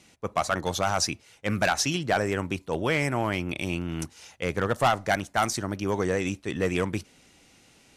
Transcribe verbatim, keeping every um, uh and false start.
pues pasan cosas así. En Brasil ya le dieron visto bueno, en, en eh, creo que fue Afganistán, si no me equivoco, ya le, le dieron visto